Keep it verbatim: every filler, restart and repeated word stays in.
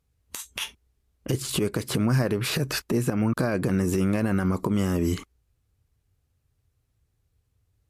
Ekicweka kimwe hari bishatu kutezamu nkaaga nizingana na makumi abiri.